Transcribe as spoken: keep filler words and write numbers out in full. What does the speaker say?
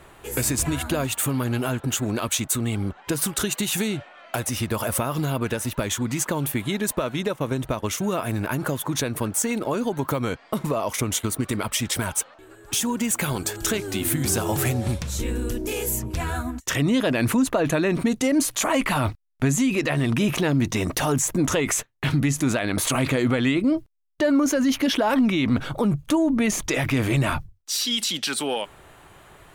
Es ist nicht leicht, von meinen alten Schuhen Abschied zu nehmen. Das tut richtig weh. Als ich jedoch erfahren habe, dass ich bei Schuhdiscount für jedes Paar wiederverwendbare Schuhe einen Einkaufsgutschein von zehn Euro bekomme, war auch schon Schluss mit dem Abschiedsschmerz. Schuhdiscount trägt die Füße auf Händen. Trainiere dein Fußballtalent mit dem Striker. Besiege deinen Gegner mit den tollsten Tricks. Bist du seinem Striker überlegen? Dann muss er sich geschlagen geben und du bist der Gewinner.